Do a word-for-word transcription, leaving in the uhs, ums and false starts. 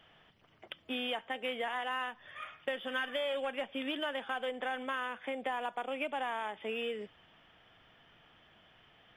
y hasta que ya la personal de Guardia Civil no ha dejado entrar más gente a la parroquia para seguir